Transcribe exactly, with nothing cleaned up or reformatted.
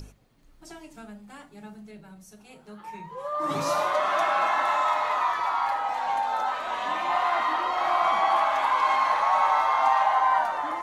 허정이 들어간다. 여러분들 마음속에 노크.